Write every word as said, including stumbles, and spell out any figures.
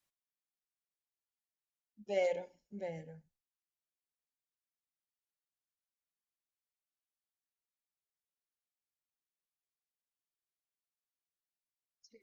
Vero, vero.